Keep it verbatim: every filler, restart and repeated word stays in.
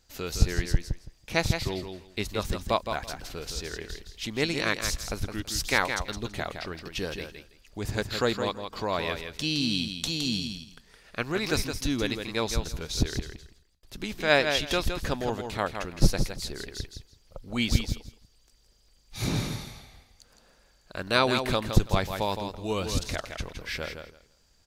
First series, Kestrel is nothing but that in the first series. She merely acts as the group's scout and lookout during the journey, with her trademark cry of gee, gee, and really doesn't do anything else in the first series. To be fair, she does become more of a character in the second series. Weasel. And now we come to by far the worst character on the show.